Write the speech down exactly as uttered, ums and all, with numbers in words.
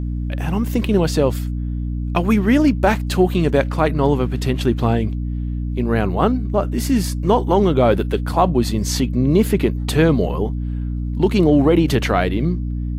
And I'm thinking to myself, are we really back talking about Clayton Oliver potentially playing in round one? Like, this is not long ago that the club was in significant turmoil, looking already to trade him,